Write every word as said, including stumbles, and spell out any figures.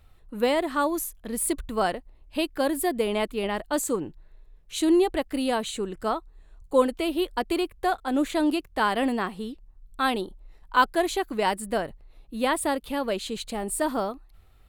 warehouse रिसिप्टवर हे कर्ज देण्यात येणार असून, शून्य प्रक्रिया शुल्क, कोणतेही अतिरिक्त अनुषंगिक तारण नाही आणि आकर्षक व्याजदर यासारख्या वैशिष्ट्यांसह